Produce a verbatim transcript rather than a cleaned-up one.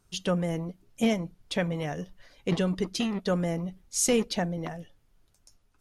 domaine N-terminal et d'un petit domaine C-terminal.